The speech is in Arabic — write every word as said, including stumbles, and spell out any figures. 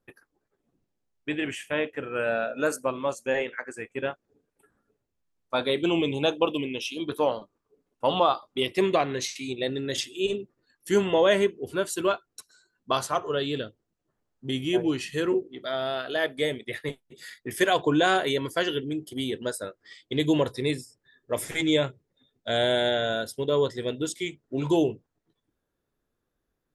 مين اللي مش فاكر؟ آه، لاس بالماس باين حاجه زي كده. فجايبينه من هناك برضو من الناشئين بتوعهم. فهم بيعتمدوا على الناشئين لان الناشئين فيهم مواهب وفي نفس الوقت باسعار قليله، بيجيبوا يشهروا يبقى لاعب جامد يعني. الفرقه كلها هي ما فيهاش غير مين كبير، مثلا انيجو مارتينيز، رافينيا، آه اسمه دوت ليفاندوسكي والجون.